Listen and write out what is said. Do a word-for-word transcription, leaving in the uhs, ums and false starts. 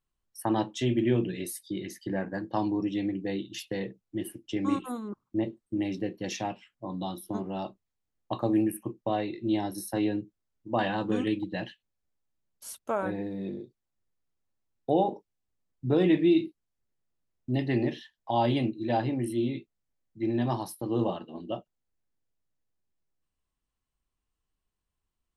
Sanatçıyı biliyordu eski eskilerden. Tamburi Cemil Bey, işte Mesut Cemil, Hmm. Ne- Necdet Yaşar, ondan Hı sonra Akagündüz Kutbay, Niyazi Sayın, bayağı hı. böyle gider. Süper. Ee, o böyle bir, ne denir? Ayin, ilahi müziği dinleme hastalığı vardı onda.